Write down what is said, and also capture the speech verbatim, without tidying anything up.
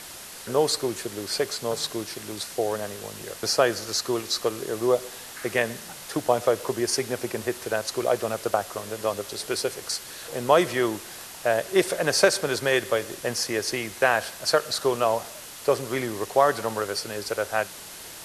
No school should lose six, no school should lose four in any one year. The size of the school at Scoil Iarua, again, two point five could be a significant hit to that school. I don't have the background and don't have the specifics. In my view, uh, if an assessment is made by the N C S E that a certain school now doesn't really require the number of S N As that it had